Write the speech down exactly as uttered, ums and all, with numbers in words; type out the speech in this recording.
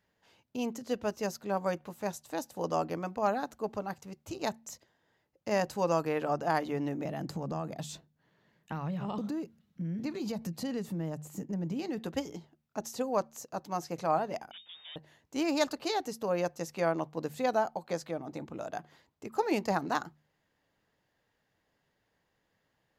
Inte typ att jag skulle ha varit på festfest två dagar, men bara att gå på en aktivitet eh, två dagar i rad är ju numera en två dagars. Ja, ja. Och då, mm. det blir jättetydligt för mig att nej, men det är en utopi. Att tro att, att man ska klara det. Det är helt okej att det står i att jag ska göra något både fredag och jag ska göra någonting på lördag. Det kommer ju inte hända.